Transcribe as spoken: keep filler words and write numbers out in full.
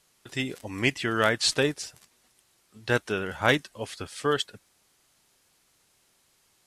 The Authority on Meteorites states that the height of the first